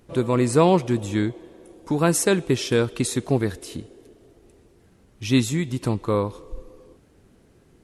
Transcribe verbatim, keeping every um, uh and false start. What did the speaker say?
devant les anges de Dieu pour un seul pécheur qui se convertit. Jésus dit encore :